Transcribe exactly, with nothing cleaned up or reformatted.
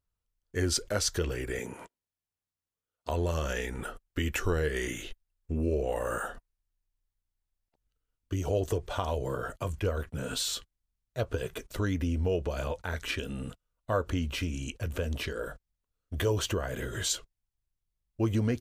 is escalating. Align, betray, war. Behold the power of darkness. Epic three D mobile action, R P G adventure. Ghost Riders. Will you make